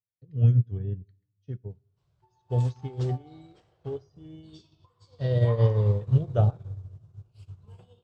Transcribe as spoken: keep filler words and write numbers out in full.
muito ele. Tipo, como se ele fosse é, mudar